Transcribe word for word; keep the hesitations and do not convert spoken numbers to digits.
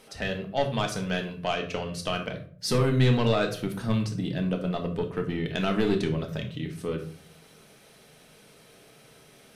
ten of Mice and Men by John Steinbeck. So, Mere Mortalites, we've come to the end of another book review, and I really do want to thank you for